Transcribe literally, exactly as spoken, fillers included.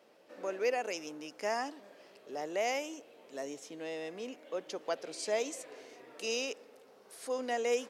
Volver a reivindicar la ley, la diecinueve mil ochocientos cuarenta y seis, que fue una ley